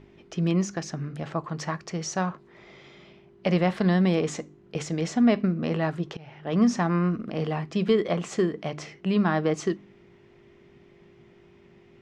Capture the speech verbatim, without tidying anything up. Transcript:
de mennesker, som jeg får kontakt til, så er det i hvert fald noget med, at jeg sms'er med dem, eller vi kan ringe sammen, eller de ved altid, at lige meget hvad tid